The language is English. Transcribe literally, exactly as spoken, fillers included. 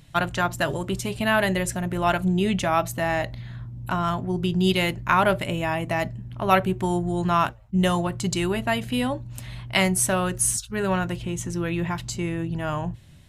A lot of jobs that will be taken out, and there's going to be a lot of new jobs that uh, will be needed out of A I that a lot of people will not know what to do with, I feel. And so it's really one of the cases where you have to, you know,